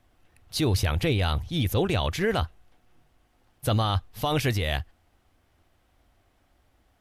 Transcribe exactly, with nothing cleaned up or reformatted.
就想这样一走了之了。怎么，方师姐？